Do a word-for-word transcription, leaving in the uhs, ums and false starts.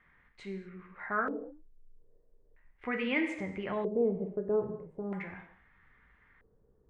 to her? For the instant, the old man had forgotten Cassandra.